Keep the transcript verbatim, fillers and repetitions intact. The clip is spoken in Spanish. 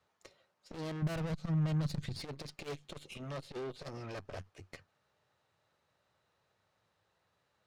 Sin embargo, son menos eficientes que estos y no se usan en la práctica.